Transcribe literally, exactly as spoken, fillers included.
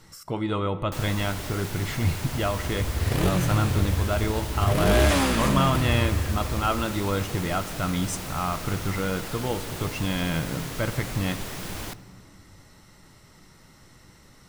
covidové opatrenia, ktoré prišli ďalšie, sa nám to nepodarilo, ale normálne ma to navnadilo ešte viac tam ísť, a pretože to bolo skutočne perfektne